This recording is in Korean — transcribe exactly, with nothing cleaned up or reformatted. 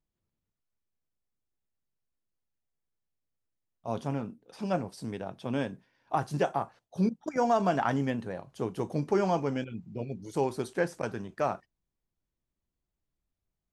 어, 저는 상관없습니다. 저는, 아, 진짜, 아, 공포 영화만 아니면 돼요. 저, 저 공포 영화 보면은 너무 무서워서 스트레스 받으니까,